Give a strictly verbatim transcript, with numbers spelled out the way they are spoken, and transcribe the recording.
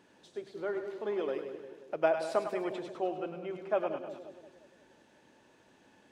speaks very clearly about something which is called the New Covenant.